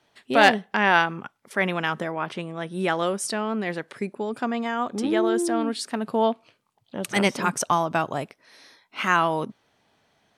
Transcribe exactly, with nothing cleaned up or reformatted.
Yeah. But um, for anyone out there watching like Yellowstone, there's a prequel coming out to mm. Yellowstone, which is kind of cool. That's and awesome. It talks all about like how